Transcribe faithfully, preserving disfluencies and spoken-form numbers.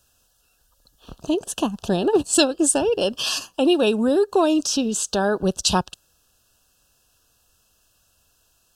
Thanks, Catherine. I'm so excited. Anyway, we're going to start with chapter